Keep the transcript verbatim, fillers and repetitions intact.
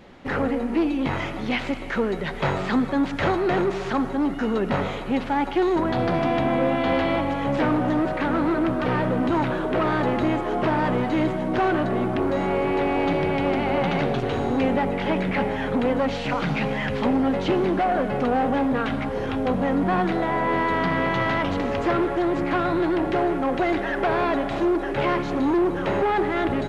Could it be? Yes, it could. Something's coming, something good. If I can wait, something's coming. I don't know what it is, but it is gonna be great. With a click, with a shock, phone will jingle, door will knock. Open the latch. Something's coming, don't know when, but it's soon. Catch the moon, one-handed